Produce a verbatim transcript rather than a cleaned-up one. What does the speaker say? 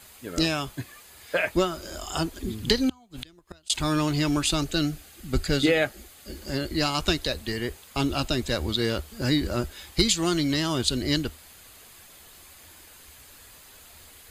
You know. Yeah. Well, I, didn't all the Democrats turn on him or something? Because yeah, uh, yeah, I think that did it. I, I think that was it. He uh, he's running now as an independent.